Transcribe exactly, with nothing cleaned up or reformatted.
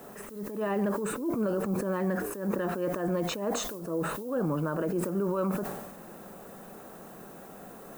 территориальных услуг многофункциональных центров, и это означает, что за услугой можно обратиться в любой эм эф